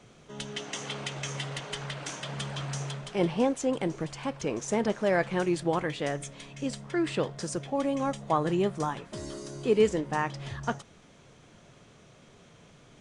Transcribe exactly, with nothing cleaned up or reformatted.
Enhancing and protecting Santa Clara County's watersheds is crucial to supporting our quality of life. It is, in fact, a